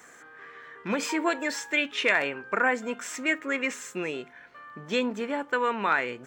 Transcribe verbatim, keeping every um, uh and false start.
Мы сегодня встречаем праздник светлой весны, день девятого мая,